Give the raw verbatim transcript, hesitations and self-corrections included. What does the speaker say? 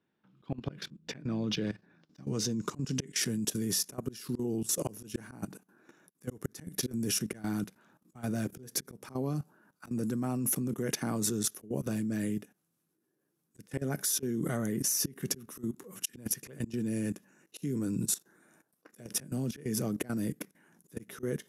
complex technology that was in contradiction to the established rules of the jihad. They were protected in this regard by their political power and the demand from the great houses for what they made. The Tleilaxu are a secretive group of genetically engineered humans. Their technology is organic. They create